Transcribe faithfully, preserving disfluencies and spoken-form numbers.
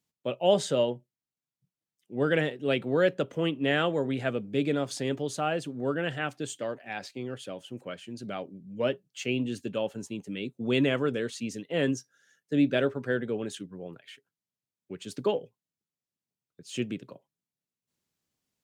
But also, we're gonna like we're at the point now where we have a big enough sample size. We're gonna have to start asking ourselves some questions about what changes the Dolphins need to make whenever their season ends to be better prepared to go win a Super Bowl next year, which is the goal. It should be the goal.